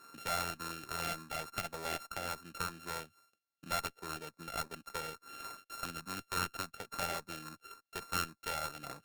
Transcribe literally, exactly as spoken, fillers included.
anxiety, and I was kind of a lost cause in terms of medically. I didn't have into some degree for a treatment called the different, uh, you know,